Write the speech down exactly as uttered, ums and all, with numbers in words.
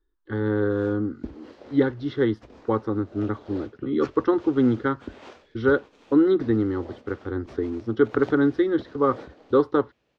jak dzisiaj jest spłacany ten rachunek. No i od początku wynika, że on nigdy nie miał być preferencyjny. Znaczy preferencyjność chyba dostaw